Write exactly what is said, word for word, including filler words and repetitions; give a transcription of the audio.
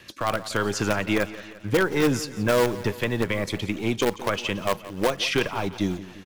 product, services, idea. There is no definitive answer to the age-old question of what should I do?